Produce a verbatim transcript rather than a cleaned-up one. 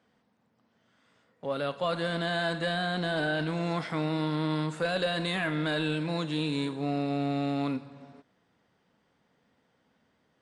وَلَقَدْ نَادَانَا نُوحٌ فَلَنِعْمَ الْمُجِيبُونَ